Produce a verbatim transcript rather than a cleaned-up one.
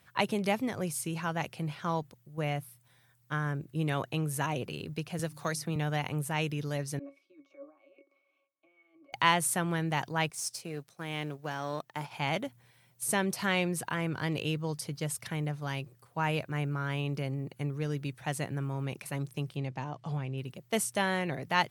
I can definitely see how that can help with, um, you know, anxiety, because of course we know that anxiety lives in the future, right? And as someone that likes to plan well ahead, sometimes I'm unable to just kind of like quiet my mind and, and really be present in the moment because I'm thinking about, oh, I need to get this done or that